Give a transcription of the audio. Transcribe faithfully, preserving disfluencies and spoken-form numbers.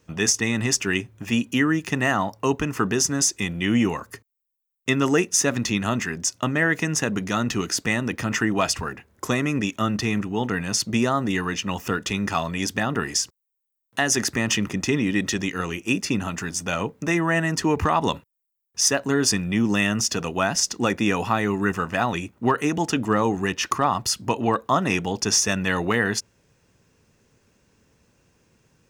This day in history, the Erie Canal opened for business in New York. In the late seventeen hundreds, Americans had begun to expand the country westward, claiming the untamed wilderness beyond the original thirteen colonies' boundaries. As expansion continued into the early eighteen hundreds, though, they ran into a problem. Settlers in new lands to the west, like the Ohio River Valley, were able to grow rich crops but were unable to send their wares